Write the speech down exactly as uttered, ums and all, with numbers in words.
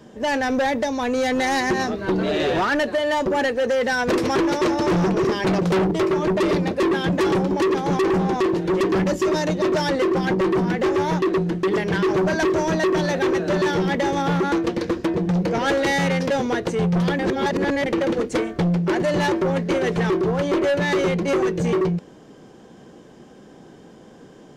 இதான் பேட்ட மணி என்ன வானத்துல பறக்குதுடா விமானம் நாட்ட போட்டு நோட்டை எனக்கு தாண்டா மனம் கடைசி வரைக்கும் காலி பாட்டு பாடவா இல்ல நான் உங்களை போல தலகணத்துல ஆடவா கால ரெண்டும் மச்சி பாடு மாறின நெட்டு பூச்சி அதுல போட்டி வச்சா போயிடுவேன் எட்டி வச்சு